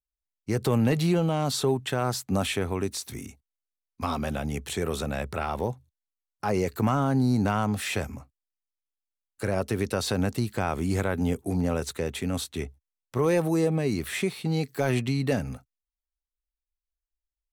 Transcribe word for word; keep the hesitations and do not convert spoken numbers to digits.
Je to nedílná součást našeho lidství. Máme na ní přirozené právo a je k mání nám všem. Kreativita se netýká výhradně umělecké činnosti. Projevujeme ji všichni každý den.